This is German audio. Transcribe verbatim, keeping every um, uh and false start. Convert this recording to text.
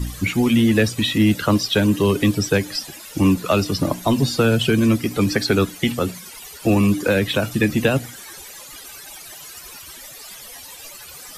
Schwule, lesbische, Transgender, Intersex und alles, was noch anderes äh, Schönes noch gibt an sexueller Vielfalt und äh, Geschlechtsidentität.